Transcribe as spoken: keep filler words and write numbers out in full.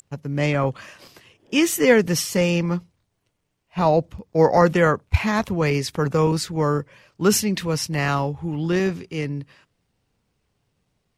at the Mayo. Is there the same help, or are there pathways for those who are listening to us now who live in